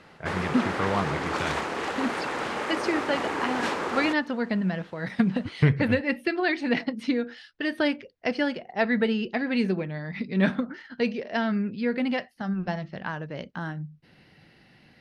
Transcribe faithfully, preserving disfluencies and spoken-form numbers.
I can get a two for one, like you said. It's true. It's like, uh, we're going to have to work on the metaphor because it, it's similar to that too. But it's like, I feel like everybody, everybody's a winner, you know, like um, you're going to get some benefit out of it. Um,